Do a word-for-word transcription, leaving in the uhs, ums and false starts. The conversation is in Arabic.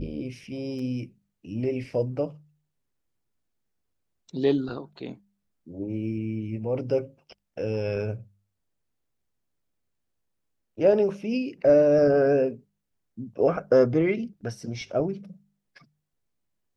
في في للفضة. ليلة، اوكي. وبرضك آه يعني وفي آه واحد- آه بيري بس مش قوي.